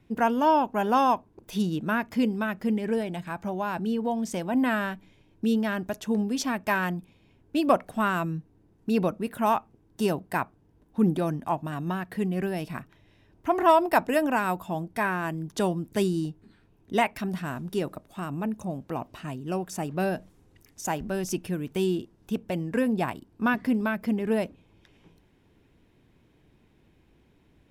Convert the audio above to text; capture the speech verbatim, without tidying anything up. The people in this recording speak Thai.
ระลอกระลอกถี่มากขึ้นมากขึ้นเรื่อยๆนะคะเพราะว่ามีวงเสวนามีงานประชุมวิชาการมีบทความมีบทวิเคราะห์เกี่ยวกับหุ่นยนต์ออกมามากขึ้นเรื่อยๆค่ะพร้อมๆกับเรื่องราวของการโจมตีและคำถามเกี่ยวกับความมั่นคงปลอดภัยโลกไซเบอร์ Cyber Security ที่เป็นเรื่องใหญ่มากขึ้นมากขึ้นเรื่อย